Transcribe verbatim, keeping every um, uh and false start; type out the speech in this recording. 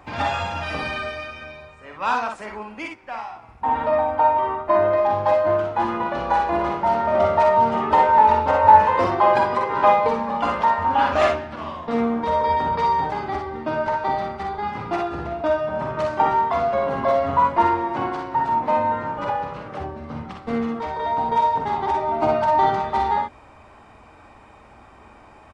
Se va la segundita.